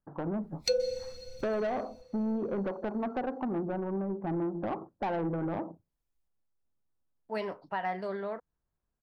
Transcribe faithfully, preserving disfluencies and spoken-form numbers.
con eso. Pero si el doctor no te recomendó algún medicamento para el dolor. Bueno, para el dolor